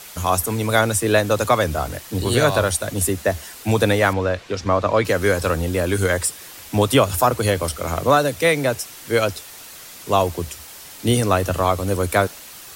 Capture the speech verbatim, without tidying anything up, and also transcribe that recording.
haastunut, niin mä käyn silleen tuota kaventaa ne niin vyöheterosta, niin sitten muuten ne jää mulle, jos mä otan oikean vyöheteron, niin liian lyhyeksi. Mutta joo, farkkuihin ei koskaan rahaa. Mä laitan kengät, vyöt, laukut, niihin laitan raakon, ne voi käyttää